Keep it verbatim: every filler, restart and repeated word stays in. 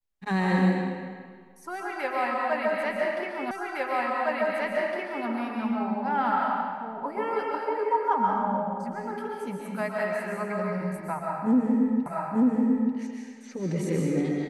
はい。そういう意味では、やっぱり在宅勤務が、そういう意味では、やっぱり在宅勤務がメインの方が、こう、お昼、お昼ご飯も自分のキッチン使えたりするわけじゃないですか。うん。うん。そうですよね。